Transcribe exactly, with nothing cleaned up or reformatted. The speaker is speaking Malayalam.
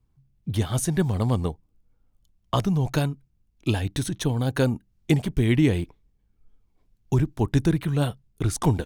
ഗ്യാസിന്റെ മണം വന്നു. അത് നോക്കാൻ ലൈറ്റ് സ്വിച്ച് ഓണാക്കാൻ എനിക്ക് പേടിയായി. ഒരു പൊട്ടിത്തെറിക്കുള്ള റിസ്ക് ഉണ്ട്.